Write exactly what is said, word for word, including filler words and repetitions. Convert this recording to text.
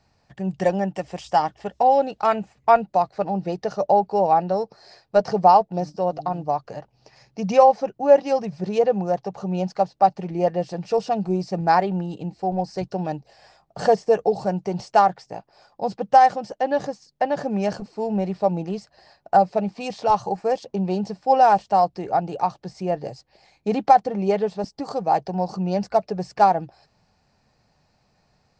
dringend te versterk, veral in die aan, aanpak van onwettige alkoholhandel wat geweldmisdaad aanwakker. Die D A veroordeel die wrede moord op gemeenskapspatrolleerders in Soshanguve se Marry Me Informal Settlement gisteroggend ten sterkste. Ons betuig ons innige, innige meegevoel met die families uh, van die vier slagoffers en wens 'n volle herstel toe aan die agt beseerdes. Hierdie patrolleerders was toegewyd om hul gemeenskap te beskerm